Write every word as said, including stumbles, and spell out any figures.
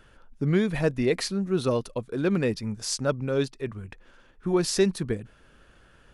The move had the excellent result of eliminating the snub-nosed Edward, who was sent to bed.